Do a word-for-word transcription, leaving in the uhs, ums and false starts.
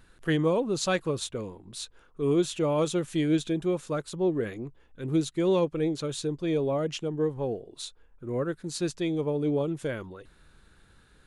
Primo, the cyclostomes, whose jaws are fused into a flexible ring and whose gill openings are simply a large number of holes, an order consisting of only one family.